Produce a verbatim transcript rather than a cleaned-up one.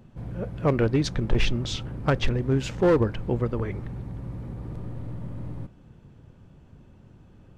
under these conditions actually moves forward over the wing.